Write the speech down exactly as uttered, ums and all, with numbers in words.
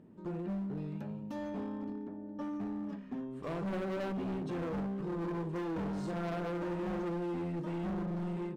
Father, I need your approval, 'cause I really the only